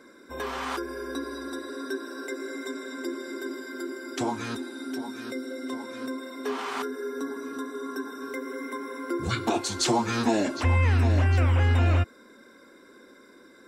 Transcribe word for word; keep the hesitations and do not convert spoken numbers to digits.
We about to turn it on.